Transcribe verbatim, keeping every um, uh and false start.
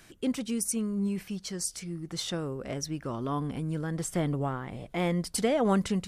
Introducing new features to the show as we go along, and you'll understand why. And today I want to